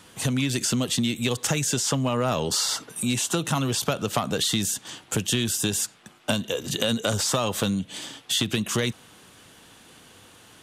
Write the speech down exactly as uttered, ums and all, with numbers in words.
her music so much and you, your taste is somewhere else, you still kind of respect the fact that she's produced this and, and herself and she's been creative.